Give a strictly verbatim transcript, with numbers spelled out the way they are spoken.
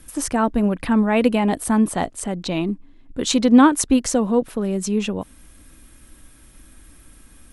The scalping would come right again at sunset, said Jane, but she did not speak so hopefully as usual.